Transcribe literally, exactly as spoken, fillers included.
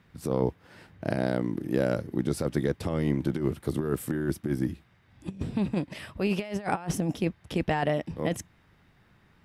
So, um, yeah, we just have to get time to do it because we're fierce busy. Well, you guys are awesome. Keep keep at it. Oh. It's